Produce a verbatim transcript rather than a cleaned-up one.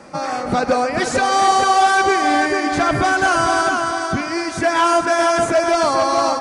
فدای شاه بی کفنم پیش همه صدا